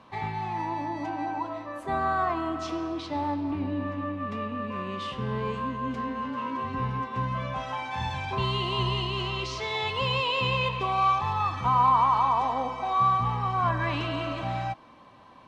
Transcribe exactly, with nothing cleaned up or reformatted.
在青山绿水，你是一朵好花蕊。